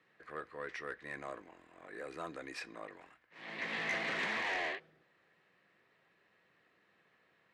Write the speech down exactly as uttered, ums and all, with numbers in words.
Kako ovaj čovjek nije normalan, ali ja znam da nisam normalan.